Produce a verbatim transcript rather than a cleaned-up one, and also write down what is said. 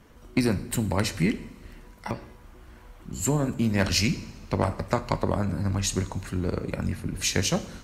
إذا zum Beispiel Sonnenenergie، طبعا الطاقة، طبعا أنا ما يشبه لكم في يعني في الشاشة